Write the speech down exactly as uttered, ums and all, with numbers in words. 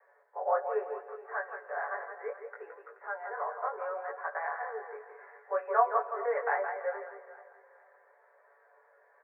어디에 부탁이 있어야 하는지, 그리고 부탁에는 어떤 내용을 받아야 하는지, 뭐 이런 것들을 말 그대로